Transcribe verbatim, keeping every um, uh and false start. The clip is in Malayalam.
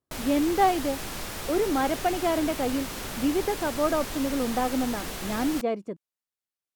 എന്താ ഇത്? ഒരു മരപ്പണിക്കാരന്റെ കയ്യിൽ വിവിധ കബോർഡ് ഓപ്ഷനുകൾ ഉണ്ടാകുമെന്നാ ഞാൻ വിചാരിച്ചത്.